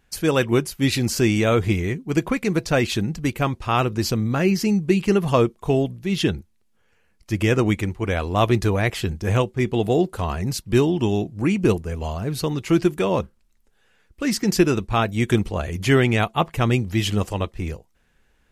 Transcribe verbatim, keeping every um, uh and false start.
It's Phil Edwards, Vision C E O here, with a quick invitation to become part of this amazing beacon of hope called Vision. Together we can put our love into action to help people of all kinds build or rebuild their lives on the truth of God. Please consider the part you can play during our upcoming Vision-a-thon appeal.